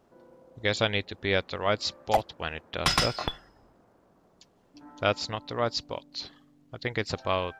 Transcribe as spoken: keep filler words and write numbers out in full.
I guess I need to be at the right spot when it does that. That's not the right spot. I think it's about